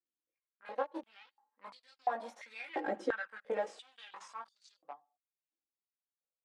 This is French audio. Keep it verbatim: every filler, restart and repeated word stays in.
Le développement industriel attire la population vers les centres urbains.